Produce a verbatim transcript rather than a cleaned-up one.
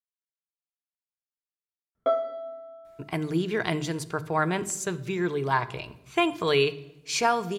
and leave your engine's performance severely lacking. Thankfully, Shell V